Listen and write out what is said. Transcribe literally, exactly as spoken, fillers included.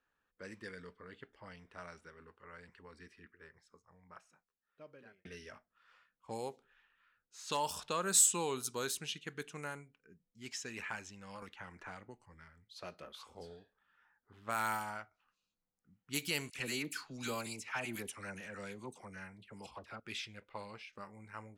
ولی دیولپرایی که پایین تر از دیولپرایی که بازی تریپل ای میسازن اون وسط دابل ای. خب ساختار سولز باعث میشه که بتونن یک سری هزینه ها رو کمتر بکنن صد درصد. خب و یک گیم پلی طولانی تری بتونن ارائه بکنن که مخاطب بشینه پاش و اون همون